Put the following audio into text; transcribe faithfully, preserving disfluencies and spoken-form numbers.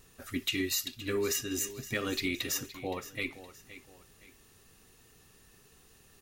have reduced Lewis's ability to support egg